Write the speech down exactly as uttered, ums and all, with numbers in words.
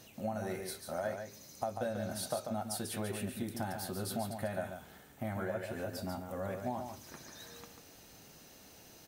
one of these, all right? I've been in a stuck nut situation a few times, so this one's kind of hammered. Actually, that's not the right one.